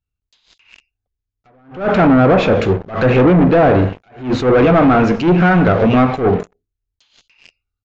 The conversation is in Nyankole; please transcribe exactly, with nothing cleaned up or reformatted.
Abantu ataano na bashatu bakaheebwa emidaari ah'eizooba ry'amamanzi g'ihanga omwaka ogu.